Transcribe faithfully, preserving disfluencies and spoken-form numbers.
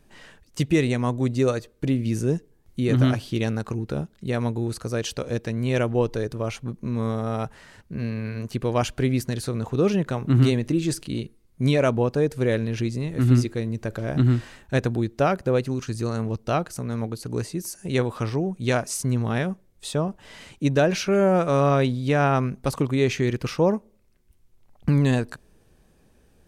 Теперь я могу делать превизы, и это mm-hmm. охеренно круто. Я могу сказать, что это не работает ваш, э, э, типа ваш превиз, нарисованный художником, mm-hmm. геометрический, не работает в реальной жизни, mm-hmm. физика не такая. Mm-hmm. Это будет так, давайте лучше сделаем вот так, со мной могут согласиться. Я выхожу, я снимаю все, и дальше э, я, поскольку я еще и ретушер,